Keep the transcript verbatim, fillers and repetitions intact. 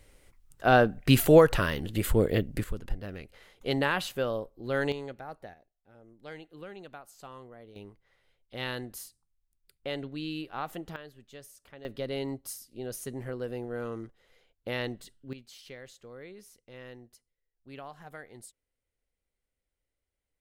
uh, before times, before uh, before the pandemic. In Nashville, learning about that, um, learning learning about songwriting, and and we oftentimes would just kind of get in, you know, sit in her living room, and we'd share stories, and we'd all have our Instagram.